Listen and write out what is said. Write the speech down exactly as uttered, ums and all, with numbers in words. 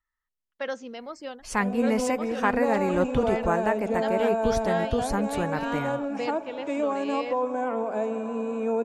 pero sí me emociona. Sanginesek jarrerari loturiko aldaketak ere ikusten ditu zantzuen artean.